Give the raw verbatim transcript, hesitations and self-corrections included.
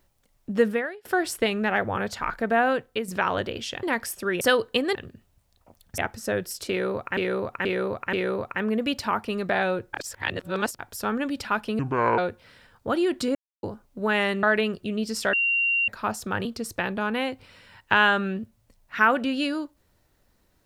The very first thing that I want to talk about is validation. Next three. So in the episodes two, I do, I do, I do, I'm going to be talking about kind of a step. So I'm going to be talking about what do you do when starting, you need to start, it costs money to spend on it. Um, how do you